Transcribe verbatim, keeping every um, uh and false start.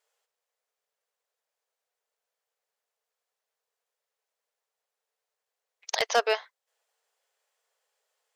E, tabii.